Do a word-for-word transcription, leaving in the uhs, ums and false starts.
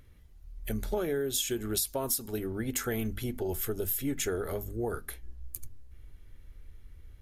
Employers should responsibly retrain people for the future of work.